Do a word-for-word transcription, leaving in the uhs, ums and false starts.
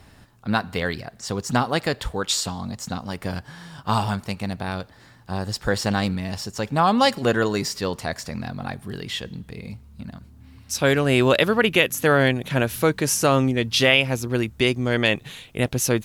I'm not there yet. So it's not like a Torch song. It's not like a, oh, I'm thinking about uh, this person I miss. It's like, no, I'm like literally still texting them, and I really shouldn't be, you know. Totally. Well, everybody gets their own kind of focus song. You know, Jay has a really big moment in episode